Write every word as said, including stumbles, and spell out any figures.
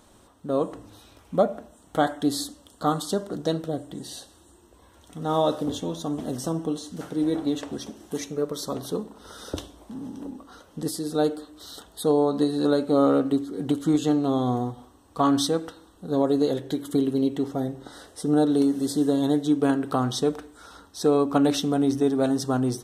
doubt, but practice, concept then practice. Now I can show some examples, the previous gauge question, question papers also. This is like, so this is like a diff diffusion uh, concept. What is the electric field we need to find. Similarly, this is the energy band concept. So conduction band is there, valence band is